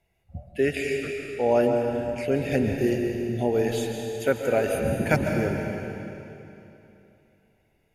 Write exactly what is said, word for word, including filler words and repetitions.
Dull, oen, llwynhendy, Mhowys, trefdraeth, cadmiwm.